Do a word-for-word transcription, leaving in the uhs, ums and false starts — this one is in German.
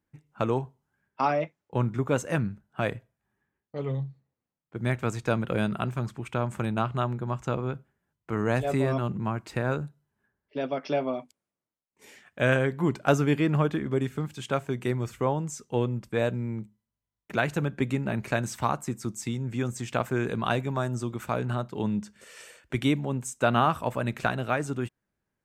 Hallo. Hi. Und Lukas M. Hi. Hallo. Bemerkt, was ich da mit euren Anfangsbuchstaben von den Nachnamen gemacht habe? Baratheon clever. Und Martell. Clever, clever. Äh, gut, also wir reden heute über die fünfte Staffel Game of Thrones und werden gleich damit beginnen, ein kleines Fazit zu ziehen, wie uns die Staffel im Allgemeinen so gefallen hat, und begeben uns danach auf eine kleine Reise durch